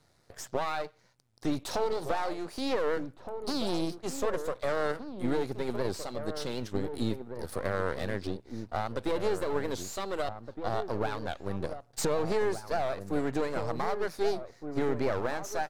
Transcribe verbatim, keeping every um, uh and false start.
x, y. The total value here, E, is sort of for error. You really can think of it as sum of the change, with E for error energy. Um, but the idea is that we're going to sum it up uh, around that window. So here's, uh, if we were doing a homography, here would be a ransack